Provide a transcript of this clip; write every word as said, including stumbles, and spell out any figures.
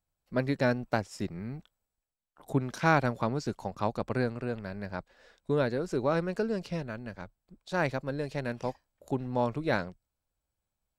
มันคือการตัดสินคุณค่าทางความรู้สึกของเขากับเรื่องเรื่องนั้นนะครับคุณอาจจะรู้สึกว่ามันก็เรื่องแค่นั้นนะครับใช่ครับมันเรื่องแค่นั้นเพราะคุณมองทุกอย่าง